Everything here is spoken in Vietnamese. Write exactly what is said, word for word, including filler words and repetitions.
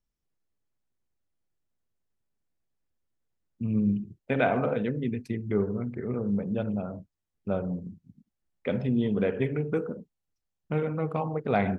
Ừ. Thế đạo đó là giống như là thiên đường đó, kiểu là mệnh danh là là cảnh thiên nhiên và đẹp nhất nước Đức á. nó nó có mấy cái làng